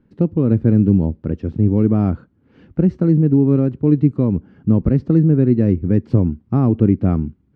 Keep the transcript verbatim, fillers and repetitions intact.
Stoplo referendum o predčasných voľbách. Prestali sme dôverovať politikom, no prestali sme veriť aj vedcom a autoritám.